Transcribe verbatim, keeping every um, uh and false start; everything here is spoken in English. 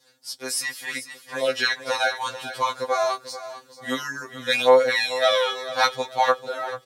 specific project that I want to talk about, you're, you know, a uh, Apple partner,